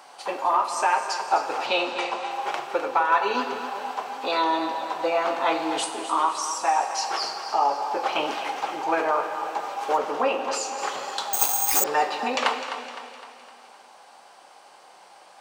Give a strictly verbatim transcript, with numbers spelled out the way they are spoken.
An offset of the pink for the body, and then I use the offset of the pink glitter for the wings. Send that to me.